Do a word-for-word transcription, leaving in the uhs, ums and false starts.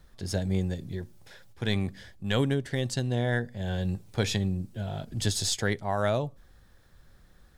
Does that mean that you're putting no nutrients in there and pushing uh, just a straight R O?